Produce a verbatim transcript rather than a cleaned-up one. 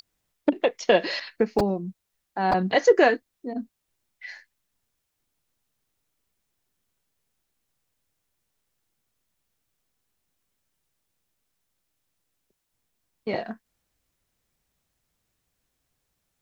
to perform. Um, it's a good, yeah. Yeah.